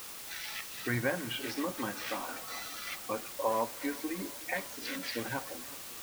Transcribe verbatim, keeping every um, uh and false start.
Revenge is not my style, but obviously accidents will happen.